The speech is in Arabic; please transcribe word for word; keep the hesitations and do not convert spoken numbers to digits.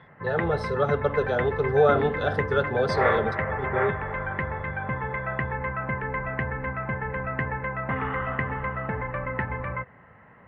يا عم بس الواحد برضك يعني ممكن هو ممكن اخر ثلاث مواسم ولا موسمين دول.